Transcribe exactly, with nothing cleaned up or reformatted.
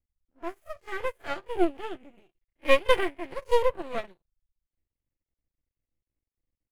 Bus చాలా సౌకర్యంగా ఉంటుంది. రెండు గంటల్లో చేరుకోవాలి.